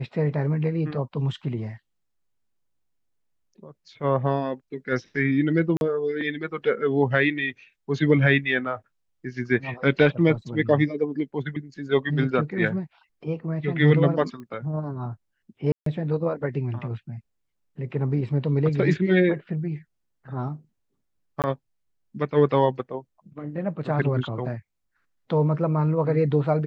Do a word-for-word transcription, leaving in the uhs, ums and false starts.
इससे रिटायरमेंट ले ली हम्म। तो अब तो मुश्किल ही है। अच्छा हाँ, अब तो कैसे ही इनमें तो, इनमें तो टे- वो है ही नहीं, पॉसिबल है ही नहीं है ना किसी हाँ से। वही टेस्ट तो मैच पॉसिबल में नहीं है। काफी ज्यादा मतलब पॉसिबल चीजों की नहीं, मिल क्योंकि जाती है, उसमें एक मैच में क्योंकि दो वो दो बार, लंबा चलता है। हाँ एक मैच में दो दो बार बैटिंग मिलती है हाँ। उसमें। लेकिन अभी इसमें तो मिलेगी अच्छा नहीं, इसमें, बट फिर भी। हाँ, हाँ बताओ बताओ, आप बताओ, वनडे ना मैं पचास फिर ओवर का पूछता होता हूँ। है। तो मतलब मान लो अगर हम्म। ये दो साल भी